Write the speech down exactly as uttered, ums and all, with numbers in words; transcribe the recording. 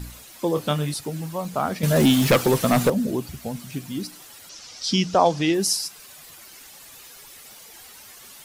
colocando isso como vantagem, né, e já colocando até um outro ponto de vista, que talvez